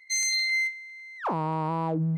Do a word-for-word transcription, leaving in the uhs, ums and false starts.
Um.